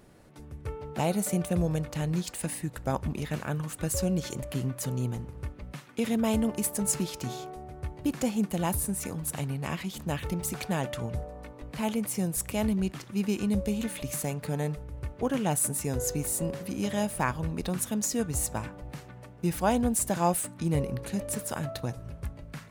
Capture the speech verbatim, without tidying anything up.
Leider sind wir momentan nicht verfügbar, um Ihren Anruf persönlich entgegenzunehmen. Ihre Meinung ist uns wichtig. Bitte hinterlassen Sie uns eine Nachricht nach dem Signalton. Teilen Sie uns gerne mit, wie wir Ihnen behilflich sein können, oder lassen Sie uns wissen, wie Ihre Erfahrung mit unserem Service war. Wir freuen uns darauf, Ihnen in Kürze zu antworten.